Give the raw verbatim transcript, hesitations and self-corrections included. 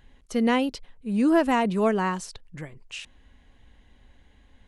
Tonight, you have had your last drench.